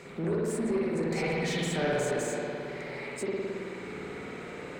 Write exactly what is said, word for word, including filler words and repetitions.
Nutzen Sie unsere technischen Services. Sie